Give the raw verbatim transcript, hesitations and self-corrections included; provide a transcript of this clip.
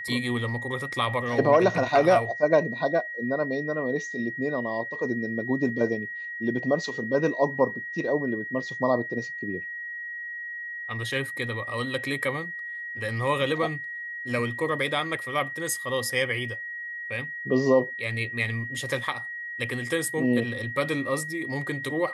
تيجي ولما الكوره تطلع بره طيب هقول وممكن لك على حاجه تلحقها. افاجئك بحاجه، ان انا بما ان انا مارست الاثنين، انا اعتقد ان المجهود البدني اللي بتمارسه في البادل اكبر بكتير قوي من اللي بتمارسه في ملعب التنس الكبير. انا شايف كده بقى، اقول لك ليه كمان. لان هو اه غالبا لو الكرة بعيدة عنك في ملعب التنس خلاص هي بعيدة، فاهم؟ بالظبط. يعني يعني مش هتلحقها. لكن التنس ممكن، مم. البادل قصدي، ممكن تروح